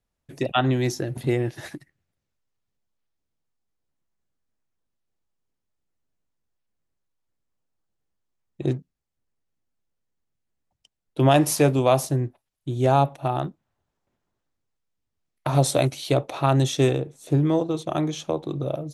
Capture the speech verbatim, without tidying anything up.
Die Animes empfehlen. Du meinst ja, du warst in Japan. Hast du eigentlich japanische Filme oder so angeschaut oder?